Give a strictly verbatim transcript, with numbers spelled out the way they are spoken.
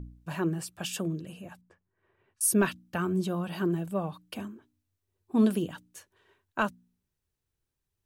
och hennes personlighet. Smärtan gör henne vaken. Hon vet att